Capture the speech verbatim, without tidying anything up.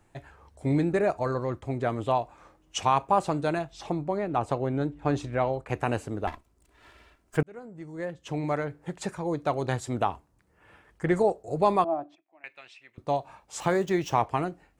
국민들의 언론을 통제하면서 좌파 선전의 선봉에 나서고 있는 현실이라고 개탄했습니다. 그들은 미국의 종말을 획책하고 있다고도 했습니다. 그리고 오바마가 집권했던 시기부터 사회주의 좌파는